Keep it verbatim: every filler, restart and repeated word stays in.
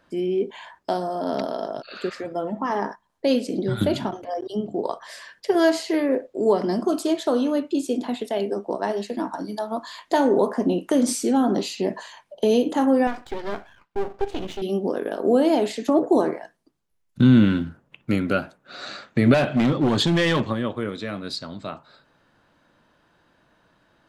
及呃，就是文化背景就非常的英国，这个是我能够接受，因为毕竟它是在一个国外的生长环境当中，但我肯定更希望的是，诶，它会让人觉得我不仅是英国人，我也是中国人。嗯，明白，明白，明白。我身边也有朋友会有这样的想法，